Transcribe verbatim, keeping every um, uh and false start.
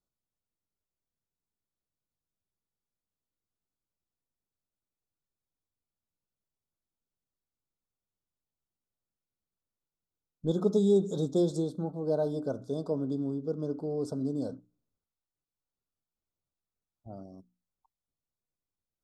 मेरे को तो ये रितेश देशमुख वगैरह ये करते हैं कॉमेडी मूवी, पर मेरे को समझ नहीं आता। हाँ।